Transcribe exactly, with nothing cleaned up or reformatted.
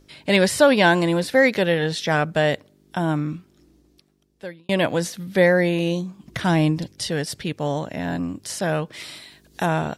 And he was so young, and he was very good at his job, but um, the unit was very kind to his people. And so uh,